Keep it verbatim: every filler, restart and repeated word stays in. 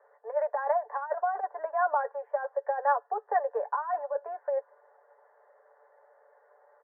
ನೀಡಿದ್ದಾರೆ. ಧಾರವಾಡ ಜಿಲ್ಲೆಯ ಮಾಜಿ ಶಾಸಕನ ಪುತ್ರನಿಗೆ ಆ ಯುವತಿ ಫೇಸ್